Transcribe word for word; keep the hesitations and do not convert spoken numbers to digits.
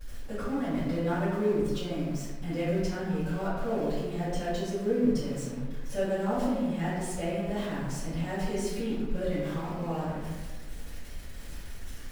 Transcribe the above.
The coroner did not agree with James, and every time he caught cold he had touches of rheumatism, so that often he had to stay in the house and have his feet put in hot water.